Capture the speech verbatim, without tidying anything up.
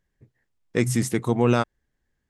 Existe como la